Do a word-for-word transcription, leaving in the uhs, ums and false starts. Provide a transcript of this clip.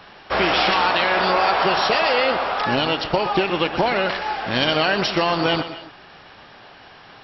Shot here in off the save, and it's poked into the corner, and Armstrong then